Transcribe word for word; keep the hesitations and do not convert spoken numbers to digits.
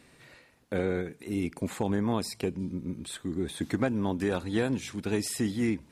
Euh, et conformément à ce, qu'a, ce, que, ce que m'a demandé Ariane, je voudrais essayer